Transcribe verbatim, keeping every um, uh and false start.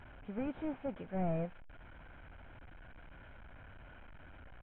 He reaches the grave.